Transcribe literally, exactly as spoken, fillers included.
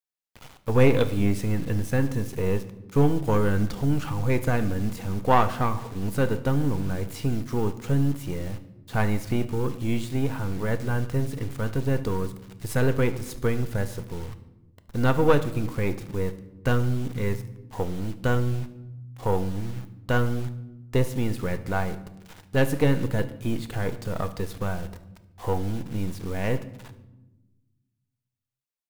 A way of using it in the sentence is 中国人通常会在门前挂上红色的灯笼来庆祝春节。Chinese people usually hang red lanterns in front of their doors to celebrate the Spring Festival. Another word we can create with 灯 is 红灯, 红灯. This means red light. Let's again look at each character of this word. 红 means red,